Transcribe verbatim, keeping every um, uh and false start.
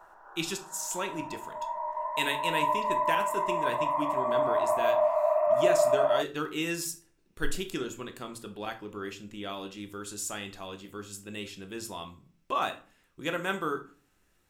it's just slightly different. And I and I think that that's the thing that I think we can remember is that, yes, there are there is particulars when it comes to Black liberation theology versus Scientology versus the Nation of Islam. But we got to remember,